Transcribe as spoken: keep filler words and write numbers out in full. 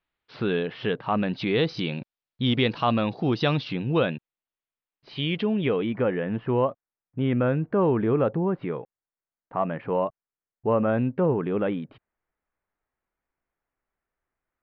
此使他们觉醒，以便他们互相询问。其中有一个人说：你们逗留了多久？他们说：我们逗留了一天。